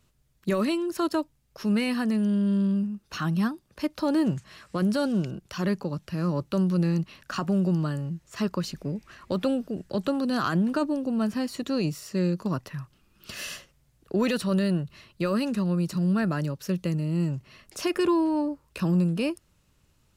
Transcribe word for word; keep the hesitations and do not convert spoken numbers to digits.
여행 서적 구매하는 방향? 패턴은 완전 다를 것 같아요. 어떤 분은 가본 곳만 살 것이고 어떤, 어떤 분은 안 가본 곳만 살 수도 있을 것 같아요. 오히려 저는 여행 경험이 정말 많이 없을 때는 책으로 겪는 게